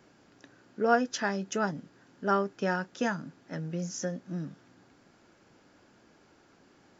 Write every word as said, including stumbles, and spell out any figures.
Loy Chye Chuan, Low Thia Khiang and Vincent Ng.